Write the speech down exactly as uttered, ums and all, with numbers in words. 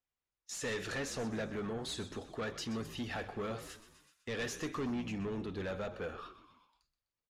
C'est vraisemblablement ce pourquoi Timothy Hackworth est resté connu du monde de la vapeur.